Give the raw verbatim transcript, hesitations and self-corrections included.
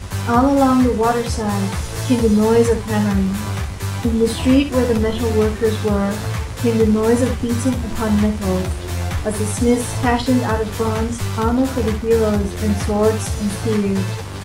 All along the waterside came the noise of hammering. In the street where the metal workers were came the noise of beating upon metals, as the smiths fashioned out of bronze armor for the heroes and swords and spears.